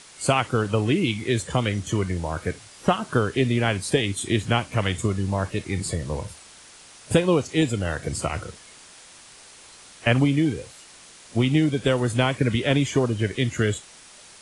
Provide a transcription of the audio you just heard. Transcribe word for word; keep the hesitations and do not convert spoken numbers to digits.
Soccer, the league, is coming to a new market. Soccer in the United States is not coming to a new market in Saint Louis. Saint Louis is American soccer. And we knew this. We knew that there was not going to be any shortage of interest